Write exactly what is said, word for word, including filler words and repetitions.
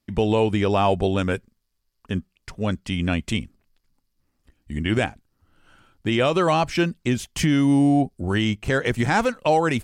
below the allowable limit in twenty nineteen. You can do that. The other option is to re-carry. If you haven't already